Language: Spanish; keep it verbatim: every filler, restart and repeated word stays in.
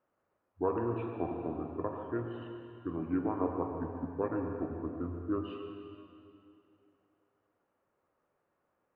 Varios cortometrajes que lo llevan a participar en competencias